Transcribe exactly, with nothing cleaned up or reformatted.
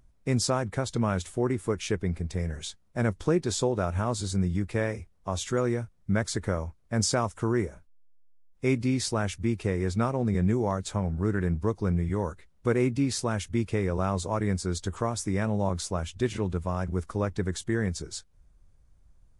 Inside customized forty-foot shipping containers, and have played to sold-out houses in the U K, Australia, Mexico, and South Korea. A D slash B K is not only a new arts home rooted in Brooklyn, New York, but A D slash B K allows audiences to cross the analog slash digital divide with collective experiences.